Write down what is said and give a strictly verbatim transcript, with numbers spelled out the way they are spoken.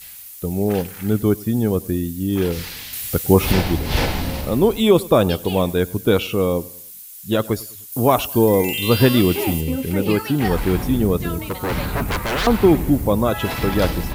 Тому недооцінювати її також не буду. Ну і остання команда, яку теж якось важко взагалі оцінювати. Недооцінювати, оцінювати. Анту купа начебто якість